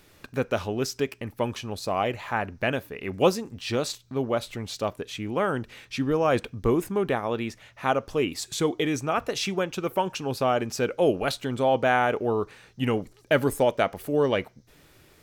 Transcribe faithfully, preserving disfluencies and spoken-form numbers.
that the holistic and functional side had benefit. It wasn't just the Western stuff that she learned. She realized both modalities had a place. So it is not that she went to the functional side and said, oh, Western's all bad, or, you know, ever thought that before. Like,